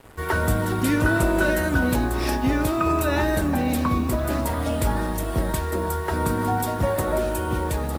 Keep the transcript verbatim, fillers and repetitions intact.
You and me, you and me.